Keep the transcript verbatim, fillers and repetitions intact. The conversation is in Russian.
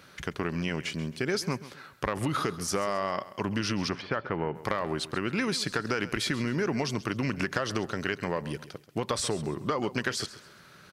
которое мне очень интересно, про выход за рубежи уже всякого права и справедливости, когда репрессивную меру можно придумать для каждого конкретного объекта. Вот особую. Да, вот мне кажется,